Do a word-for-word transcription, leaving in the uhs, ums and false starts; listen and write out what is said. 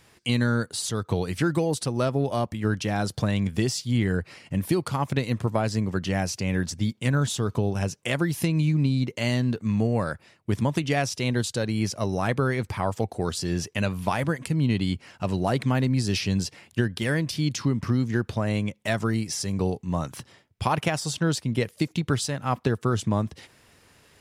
Inner Circle. If your goal is to level up your jazz playing this year and feel confident improvising over jazz standards, the Inner Circle has everything you need and more. With monthly jazz standard studies, a library of powerful courses, and a vibrant community of like-minded musicians, you're guaranteed to improve your playing every single month. Podcast listeners can get fifty percent off their first month